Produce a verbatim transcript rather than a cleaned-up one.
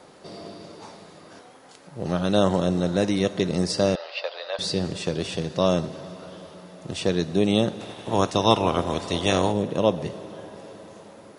ومعناه أن الذي يقي الإنسان من شر نفسه، من شر الشيطان، من شر الدنيا، هو تضرعه والتجاهه لربه.